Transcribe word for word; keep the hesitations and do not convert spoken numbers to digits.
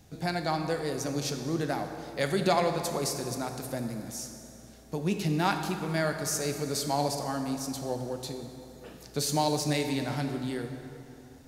the Pentagon there is, and we should root it out. Every dollar that's wasted is not defending us. But we cannot keep America safe with the smallest army since World War Two, the smallest navy in a hundred years.